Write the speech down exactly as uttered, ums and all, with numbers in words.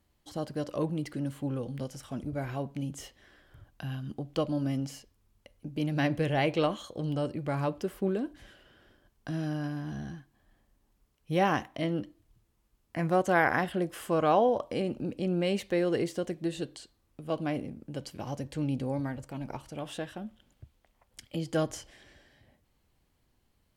had ik dat ook niet kunnen voelen, omdat het gewoon überhaupt niet um, op dat moment binnen mijn bereik lag om dat überhaupt te voelen. Uh, ja, en, en wat daar eigenlijk vooral in, in meespeelde is dat ik dus het, wat mij, dat had ik toen niet door, maar dat kan ik achteraf zeggen, is dat